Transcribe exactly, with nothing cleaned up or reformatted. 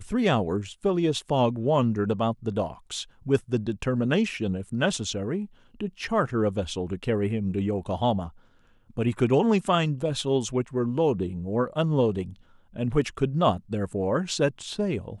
three hours Phileas Fogg wandered about the docks, with the determination, if necessary, to charter a vessel to carry him to Yokohama. But he could only find vessels which were loading or unloading, and which could not, therefore, set sail.